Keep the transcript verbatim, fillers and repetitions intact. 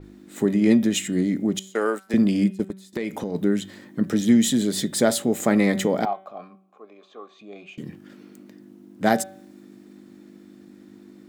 for the industry, which serves the needs of its stakeholders and produces a successful financial outcome for the association. That's